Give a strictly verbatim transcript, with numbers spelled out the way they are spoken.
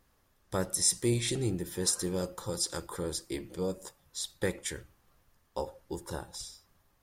Participation in the festival cuts across a broad spectrum of authors.